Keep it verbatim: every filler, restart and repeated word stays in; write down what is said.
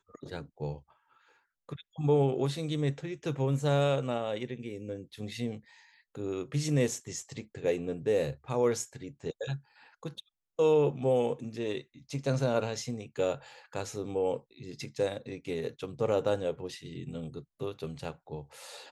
잡고 그리고 뭐 오신 김에 트위터 본사나 이런 게 있는 중심 그 비즈니스 디스트릭트가 있는데 파월 스트리트에 그쪽도 뭐 이제 직장 생활 하시니까 가서 뭐 이제 직장 이렇게 좀 돌아다녀 보시는 것도 좀 잡고